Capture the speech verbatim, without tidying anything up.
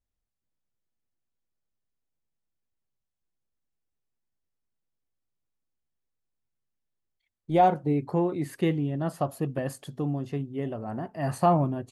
यार देखो, इसके लिए ना सबसे बेस्ट तो मुझे ये लगा ना, ऐसा होना